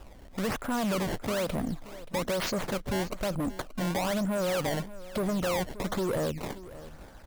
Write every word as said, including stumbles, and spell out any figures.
This crime would have killed him, but their sister proved pregnant, and born in her later, giving birth to two eggs.